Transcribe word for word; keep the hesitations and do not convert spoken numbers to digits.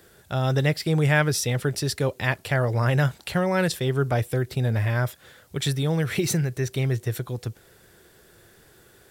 Uh, the next game we have is San Francisco at Carolina. Carolina's favored by thirteen and a half, which is the only reason that this game is difficult to